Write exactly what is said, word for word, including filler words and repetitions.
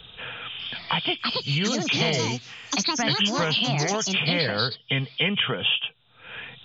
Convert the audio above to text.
I think, I think U and K express, express more care, more care and interest. In interest